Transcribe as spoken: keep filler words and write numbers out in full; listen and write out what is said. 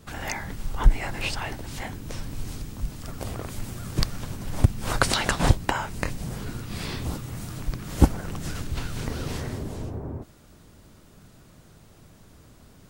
There, on the other side of the fence. Looks like a little duck.